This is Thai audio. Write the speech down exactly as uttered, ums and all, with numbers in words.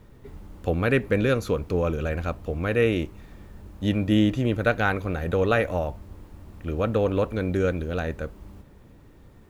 ผมไม่ได้เป็นเรื่องส่วนตัวหรืออะไรนะครับผมไม่ได้ยินดีที่มีพนักงานคนไหนโดนไล่ออกหรือว่าโดนลดเงินเดือนหรืออะไรแต่